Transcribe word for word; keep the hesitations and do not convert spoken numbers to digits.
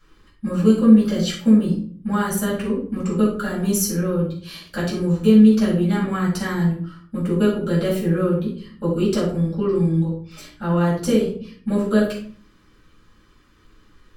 Muvugeko mita kikumi mu asatu mutuuke ku Khamisi Road, kati muvuge mita bina mu ataano mutuuke ku Gaddafi Road okuyita ku Nkulungo. Awo ate muvuga